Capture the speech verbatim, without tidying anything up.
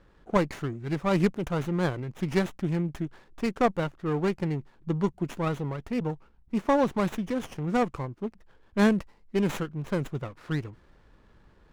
quite true, that if I hypnotize a man and suggest to him to take up after awakening the book which lies on my table, he follows my suggestion without conflict, and, in a certain sense, without freedom.